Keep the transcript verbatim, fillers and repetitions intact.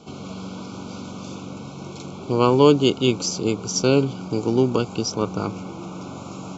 володи икс икс эль глубо кислота